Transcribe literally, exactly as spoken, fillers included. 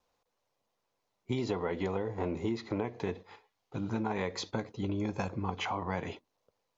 He's a regular, and he's connected, but then I expect you knew that much already.